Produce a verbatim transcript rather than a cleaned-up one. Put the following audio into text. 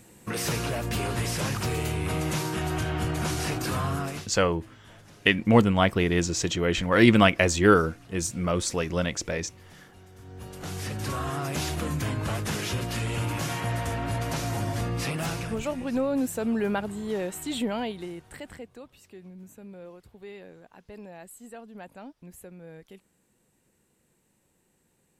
So it more than likely it is a situation where even like Azure is mostly Linux based. Bonjour Bruno, nous sommes le mardi six juin et il est très très tôt puisque nous nous sommes retrouvés à peine à six heures du matin. Nous sommes quelques